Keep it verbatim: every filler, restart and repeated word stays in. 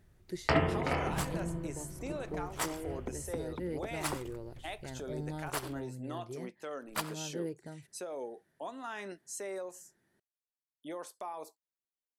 However, Adidas is still accounting for the sale when actually the customer is not returning the shoe. So online sales, your spouse